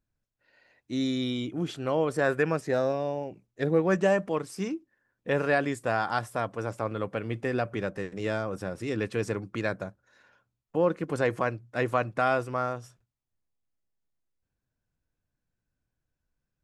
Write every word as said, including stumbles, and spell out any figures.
Y, uy, no, o sea, es demasiado. El juego ya de por sí es realista, hasta, pues, hasta donde lo permite la piratería, o sea, sí, el hecho de ser un pirata. Porque, pues, hay, fan- hay fantasmas.